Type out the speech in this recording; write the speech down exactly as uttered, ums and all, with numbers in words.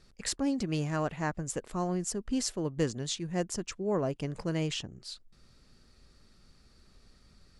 Explain to me how it happens that following so peaceful a business you had such warlike inclinations.